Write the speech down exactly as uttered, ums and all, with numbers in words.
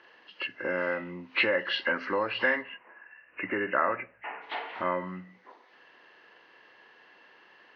um, jacks and floor stands to get it out. Um,